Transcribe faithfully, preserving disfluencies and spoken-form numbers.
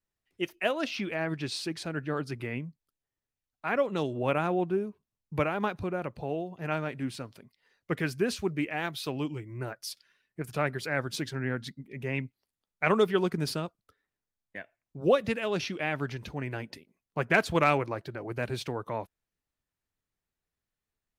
If L S U averages six hundred yards a game, I don't know what I will do, but I might put out a poll and I might do something, because this would be absolutely nuts if the Tigers average six hundred yards a game. I don't know if you're looking this up. Yeah. What did L S U average in twenty nineteen? Like, that's what I would like to know with that historic offense.